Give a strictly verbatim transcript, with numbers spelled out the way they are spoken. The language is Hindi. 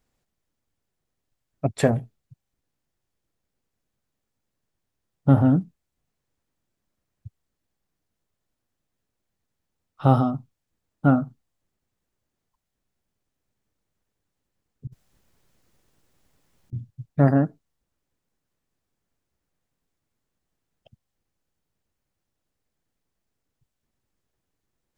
अच्छा। हाँ हाँ। हाँ हाँ। हाँ। हाँ हाँ।